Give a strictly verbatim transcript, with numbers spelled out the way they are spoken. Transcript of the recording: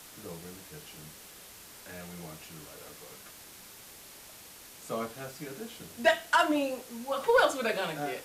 is over in the kitchen, and we want you to write our book. So I passed the audition. That, I mean, well, who else were they gonna uh, get?